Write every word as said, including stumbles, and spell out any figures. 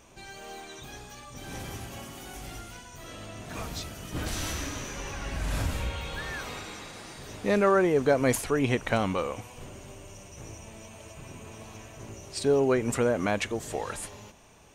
And already I've got my three-hit combo. Still waiting for that magical fourth.